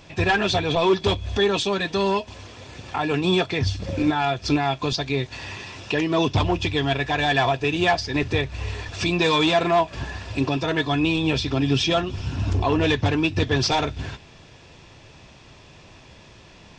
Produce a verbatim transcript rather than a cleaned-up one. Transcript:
veteranos, a los adultos, pero sobre todo a los niños, que es una, es una cosa que, que a mí me gusta mucho y que me recarga las baterías. En este fin de gobierno, encontrarme con niños y con ilusión a uno le permite pensar